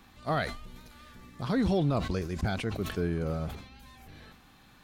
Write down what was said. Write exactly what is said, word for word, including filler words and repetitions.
All right. How are you holding up lately, Patrick, with the uh,